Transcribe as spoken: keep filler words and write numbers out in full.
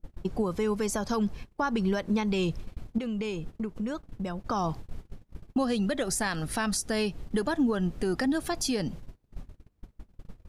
của vê o vê Giao thông qua bình luận nhan đề "Đừng để đục nước béo cò". Mô hình bất động sản farmstay được bắt nguồn từ các nước phát triển.